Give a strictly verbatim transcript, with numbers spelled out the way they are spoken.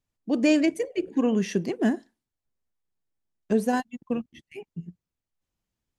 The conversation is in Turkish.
Bu devletin bir kuruluşu değil mi? Özel bir kuruluş değil mi?